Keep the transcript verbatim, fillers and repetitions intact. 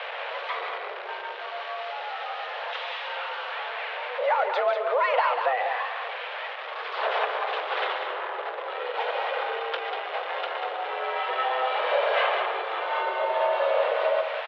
You're doing great out there.